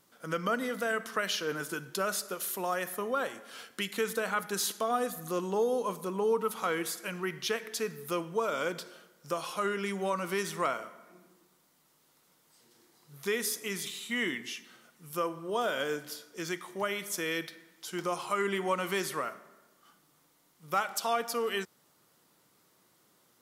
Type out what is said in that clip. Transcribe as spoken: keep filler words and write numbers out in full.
And the money of their oppression is the dust that flieth away, because they have despised the law of the Lord of hosts and rejected the word, the Holy One of Israel. This is huge. The word is equated to the Holy One of Israel. That title is